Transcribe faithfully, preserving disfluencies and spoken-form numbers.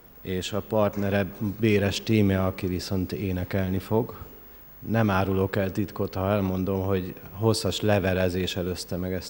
és a partnere Béres Tímea, aki viszont énekelni fog. Nem árulok el titkot, ha elmondom, hogy hosszas levelezés előzte meg ezt